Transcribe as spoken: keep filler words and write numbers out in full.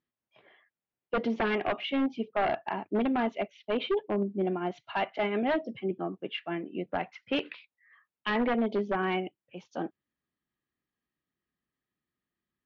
Your design options, you've got uh, minimize excavation or minimize pipe diameter, depending on which one you'd like to pick. I'm going to design based on